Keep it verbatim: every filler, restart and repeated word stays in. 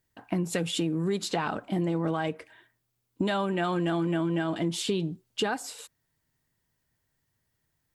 And so she reached out and they were like, no, no, no, no, no. And she just